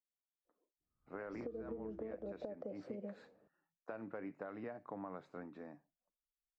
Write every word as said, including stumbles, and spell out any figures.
Realitza molts viatges científics tant per Itàlia com a l'estranger.